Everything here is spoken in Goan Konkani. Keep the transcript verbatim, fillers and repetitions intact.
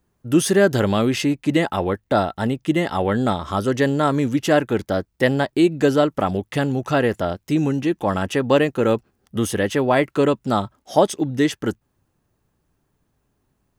दुसऱ्या धर्माविशीं कितें आवडटा आनी कितें आवडना हाचो जेन्ना आमी विचार करतात तेन्ना एक गजाल प्रामुख्यान मुखार येता ती म्हणजे कोणाचें बरें करप, दुसऱ्याचें वायट करप ना होच उपदेश प्रत्येक